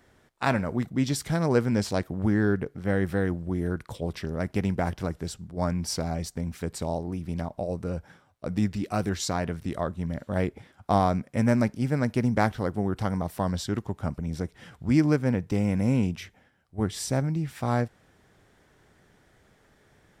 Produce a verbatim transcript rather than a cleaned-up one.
I don't know. We we just kind of live in this like weird, very, very weird culture. Like getting back to like this one size thing fits all, leaving out all the the the other side of the argument, right? Um, and then like even like getting back to like when we were talking about pharmaceutical companies, like we live in a day and age where seventy-five